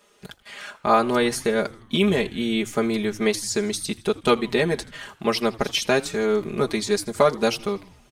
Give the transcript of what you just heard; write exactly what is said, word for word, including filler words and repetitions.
А, ну а если имя и фамилию вместе совместить, то Тоби Дэмит можно прочитать, э, ну это известный факт, да, что